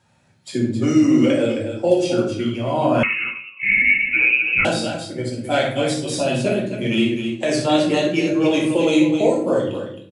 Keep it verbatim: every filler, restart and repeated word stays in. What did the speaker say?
to move a culture beyond. That's because, in fact, most of the scientific community has not yet really fully incorporated